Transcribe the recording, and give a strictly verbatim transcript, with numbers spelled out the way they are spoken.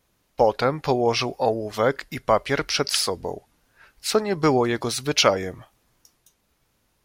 "Potem położył ołówek i papier przed sobą, co nie było jego zwyczajem."